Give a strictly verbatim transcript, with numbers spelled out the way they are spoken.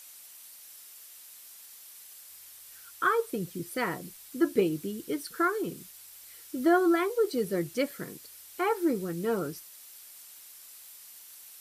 I think you said, the baby is crying. Though languages are different, everyone knows